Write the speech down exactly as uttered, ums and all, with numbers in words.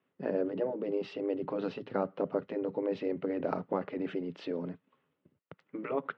Eh, vediamo bene insieme di cosa si tratta partendo come sempre da qualche definizione. Blockchain